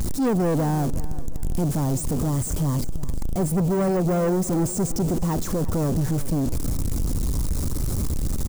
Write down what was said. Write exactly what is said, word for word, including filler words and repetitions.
"Give it up," advised the glass cat, as the boy arose and assisted the patchwork girl to her feet.